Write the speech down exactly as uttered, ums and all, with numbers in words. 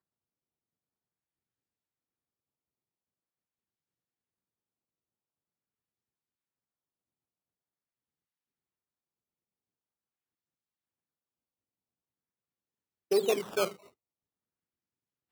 كوكب الشرق.